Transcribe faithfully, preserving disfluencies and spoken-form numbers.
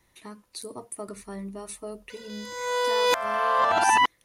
Clark zu Opfer gefallen war, folgte ihm daraus